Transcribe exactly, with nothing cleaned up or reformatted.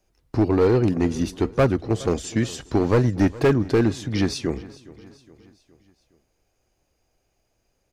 Pour l'heure, il n'existe pas de consensus pour valider telle ou telle suggestion.